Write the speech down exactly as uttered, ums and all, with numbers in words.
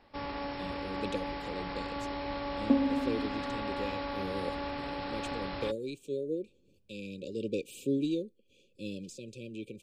uh, or the darker colored beds. Um, the flavors you tend to get are much more berry forward and a little bit fruitier. Um, sometimes you can